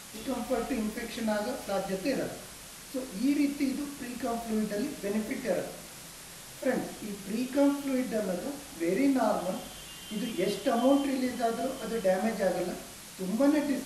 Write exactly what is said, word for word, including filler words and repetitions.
ಪ್ರೀಕಂಫರ್ಟ್ infection ಆಗೋ ಸಾಧ್ಯತೆ ಇರುತ್ತೆ. ಸೊ ಈ ರೀತಿ ಇದು ಪ್ರೀಕಮ್ ಫ್ಲೂಯಿಡ್ ಅಲ್ಲಿ ಬೆನಿಫಿಟ್ ಇರುತ್ತೆ. ಫ್ರೆಂಡ್ಸ್, ಈ ಪ್ರೀಕಮ್ ಫ್ಲೂಯಿಡ್ ಅನ್ನೋದು ವೆರಿ ನಾರ್ಮಲ್. ಇದು ಎಷ್ಟು ಅಮೌಂಟ್ ರಿಲೀಸ್ ಆದರೂ ಅದು ಡ್ಯಾಮೇಜ್ ಆಗಲ್ಲ. ತುಂಬಾ ಡಿಸ್